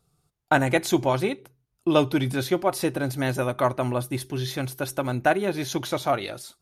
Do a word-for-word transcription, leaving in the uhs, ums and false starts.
En aquest supòsit, l'autorització pot ser transmesa d'acord amb les disposicions testamentàries i successòries.